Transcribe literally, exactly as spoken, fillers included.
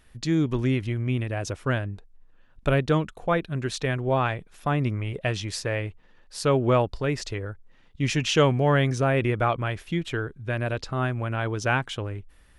do believe you mean it as a friend, but I don't quite understand why, finding me, as you say, so well placed here, you should show more anxiety about my future than at a time when I was actually